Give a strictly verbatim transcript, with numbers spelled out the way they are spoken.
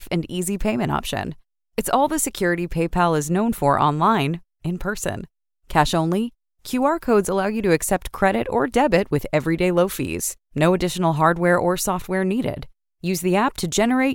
and easy payment option. It's all the security PayPal is known for online, in person. Cash only, Q R codes allow you to accept credit or debit with everyday low fees. No additional hardware or software needed. Use the app to generate